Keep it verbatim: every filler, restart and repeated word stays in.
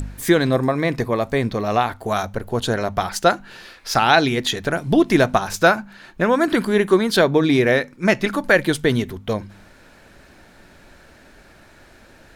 Azione normalmente con la pentola l'acqua per cuocere la pasta, sali eccetera, butti la pasta, nel momento in cui ricomincia a bollire metti il coperchio, spegni tutto.